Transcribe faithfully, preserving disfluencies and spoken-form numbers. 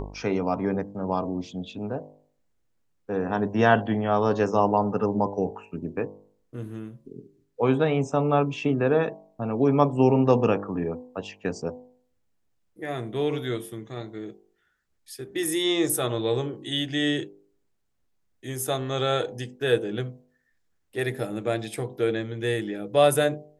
şeyi var, yönetimi var bu işin içinde. Ee, hani diğer dünyada cezalandırılma korkusu gibi. Hı hı. O yüzden insanlar bir şeylere hani uymak zorunda bırakılıyor açıkçası. Yani doğru diyorsun kanka. İşte biz iyi insan olalım, iyiliği insanlara dikte edelim. Geri kalanı bence çok da önemli değil ya. Bazen